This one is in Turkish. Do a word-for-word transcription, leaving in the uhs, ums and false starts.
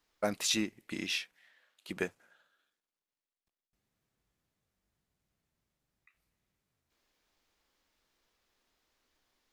garantici bir iş gibi.